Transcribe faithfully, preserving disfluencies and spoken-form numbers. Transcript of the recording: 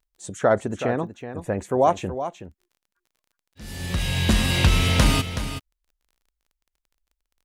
subscribe to the channel, to the channel. And thanks for watching. Thanks for watching.